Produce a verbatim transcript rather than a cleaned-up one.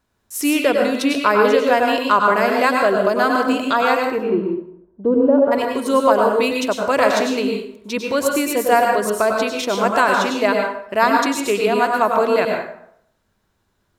C W G आयोजकांनी आपणायल्ल्या कल्पनांमदीं आयात केल्ली धुल्ल आनी उजो पालोवपी छप्पर आशिल्ली जी पस्तीस हजार बसपाची क्षमता आशिल्ल्या रांची स्टेडियमांत वापरल्या.